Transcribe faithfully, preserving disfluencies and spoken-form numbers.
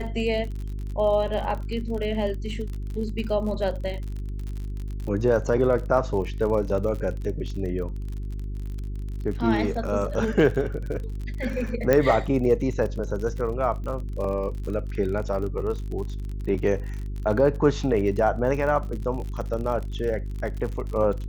रहती है और आपके थोड़े हेल्थ इश्यूज भी कम हो जाते हैं। मुझे ऐसा क्यों लगता है आप सोचते बहुत ज्यादा और करते कुछ नहीं हो, हाँ, क्योंकि ऐसा तो अ, ज़रूर नहीं बाकी नियति सच में सजेस्ट करूंगा आप ना अ, मतलब खेलना चालू करो स्पोर्ट्स, ठीक है। अगर कुछ नहीं है जा, मैंने कह रहा आप एकदम खतरनाक अच्छे एक्टिव